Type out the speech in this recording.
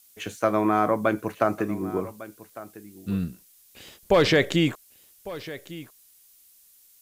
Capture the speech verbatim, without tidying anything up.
c'è stata una roba importante di Google. Una roba importante di Google. Mm. Poi c'è chi... Poi c'è chi...